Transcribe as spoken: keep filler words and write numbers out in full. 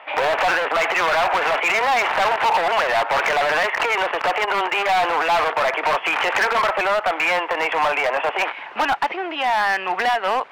Buenas tardes, Maitri Borao. Pues la sirena está un poco húmeda, porque la verdad es que nos está haciendo un día nublado por aquí por Sitges. Creo que en Barcelona también tenéis un mal día, ¿no es así? Bueno, hace un día nublado,